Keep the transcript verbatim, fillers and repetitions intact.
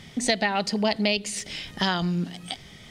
about what makes um,